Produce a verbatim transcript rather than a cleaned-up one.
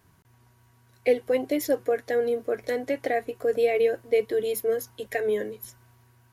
El puente soporta un importante tráfico diario de turismos y camiones.